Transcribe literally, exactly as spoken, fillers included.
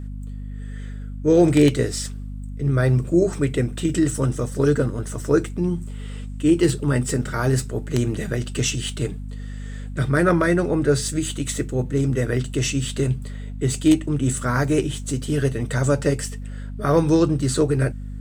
Worum geht es? In meinem Buch mit dem Titel Von Verfolgern und Verfolgten geht es um ein zentrales Problem der Weltgeschichte. Nach meiner Meinung um das wichtigste Problem der Weltgeschichte. Es geht um die Frage, ich zitiere den Covertext, warum wurden die sogenannten